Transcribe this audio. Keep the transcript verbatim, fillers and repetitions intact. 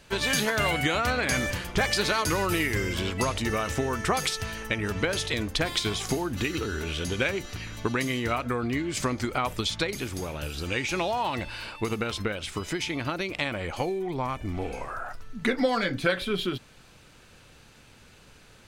This is Harold Gunn, and Texas Outdoor News is brought to you by Ford Trucks and your best in Texas Ford dealers. And today, we're bringing you outdoor news from throughout the state as well as the nation, along with the best bets for fishing, hunting, and a whole lot more. Good morning, Texas.